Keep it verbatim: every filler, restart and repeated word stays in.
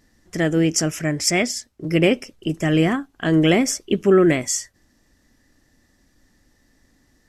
traduïts al francès, grec, italià, anglès i polonès.